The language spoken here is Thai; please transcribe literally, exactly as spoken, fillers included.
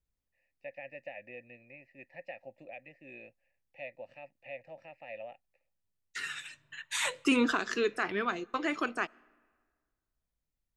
จากการจะจ่ายเดือนหนึ่งนี่คือถ้าจ่ายครบทุกแอปนี่คือแพงกว่าค่าแพงเท่าค่าไฟแล้วอะจริงค่ะคือจ่ายไม่ไหวต้องให้คนจ่าย